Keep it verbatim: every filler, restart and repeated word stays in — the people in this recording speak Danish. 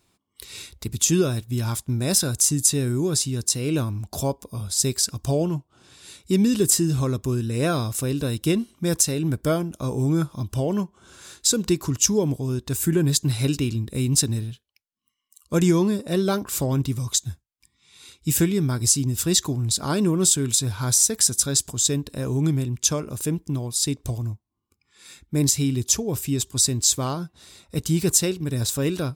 Det betyder, at vi har haft masser af tid til at øve os i at tale om krop og sex og porno. Imidlertid holder både lærere og forældre igen med at tale med børn og unge om porno, som det kulturområde, der fylder næsten halvdelen af internettet. Og de unge er langt foran de voksne. Ifølge magasinet Friskolens egen undersøgelse har seksogtres procent af unge mellem tolv og femten år set porno, mens hele toogfirs procent svarer, at de ikke har talt med deres forældre